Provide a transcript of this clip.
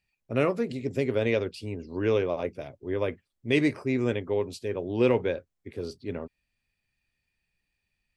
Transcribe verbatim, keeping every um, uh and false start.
And I don't think you can think of any other teams really like that. We're like maybe Cleveland and Golden State a little bit because, you know,